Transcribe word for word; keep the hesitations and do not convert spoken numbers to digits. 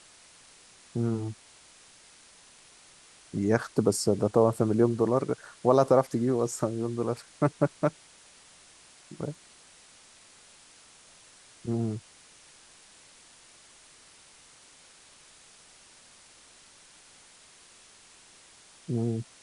مم. يخت، بس ده طبعا في مليون دولار، ولا تعرف تجيبه اصلا مليون دولار. مم. مم.